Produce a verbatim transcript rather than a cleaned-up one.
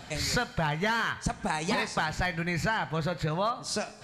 Sebaya. Sebaya. Bahasa Indonesia, bahasa Jawa. Se